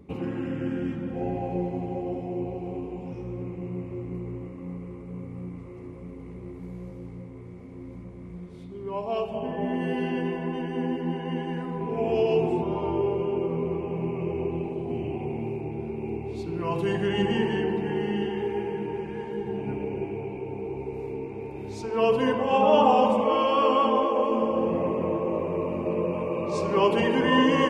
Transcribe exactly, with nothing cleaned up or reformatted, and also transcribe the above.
Siate